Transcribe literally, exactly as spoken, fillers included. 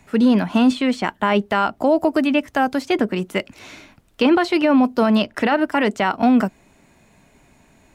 フリーの編集者、ライター、広告ディレクターとして独立。現場主義をモットーにクラブカルチャー、音楽